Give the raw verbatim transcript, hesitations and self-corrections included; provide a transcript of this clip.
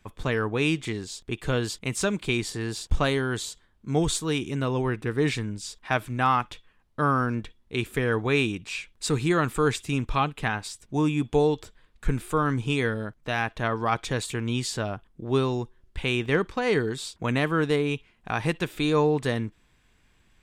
of player wages, because in some cases, players, mostly in the lower divisions, have not earned a fair wage. So here on First Team Podcast, will you both confirm here that uh, Rochester Nisa will pay their players whenever they uh, hit the field and